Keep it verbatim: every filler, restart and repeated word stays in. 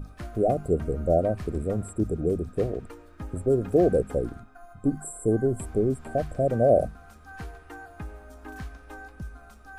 He ought to have been bought off but his own stupid weight of gold. His weight of gold, I tell you. Boots, saber, spurs, cocked hat, and all.